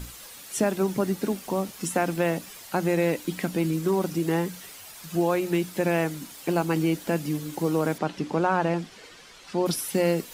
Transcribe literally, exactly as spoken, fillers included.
Serve un po' di trucco? Ti serve avere i capelli in ordine? Vuoi mettere la maglietta di un colore particolare? Forse